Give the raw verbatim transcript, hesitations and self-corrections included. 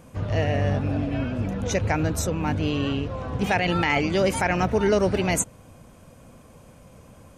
ehm, cercando insomma di, di fare il meglio e fare una loro prima esperienza.